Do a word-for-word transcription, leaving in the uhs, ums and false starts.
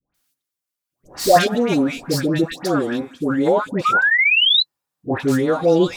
Seven beliefs have been determined to real people, which are your holy